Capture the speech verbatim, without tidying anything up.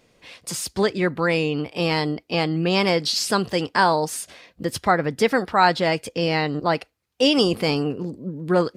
to split your brain and and manage something else that's part of a different project, and like anything re-